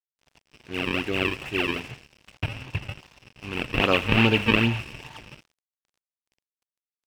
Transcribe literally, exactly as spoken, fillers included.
and we're going to, I'm going to add a helmet again.